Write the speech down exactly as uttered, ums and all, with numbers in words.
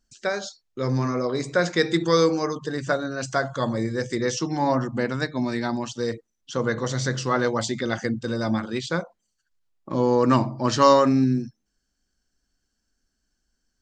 Estas, los monologuistas, ¿qué tipo de humor utilizan en el stand comedy? Es decir, ¿es humor verde, como digamos, de sobre cosas sexuales o así que la gente le da más risa? ¿O no? ¿O son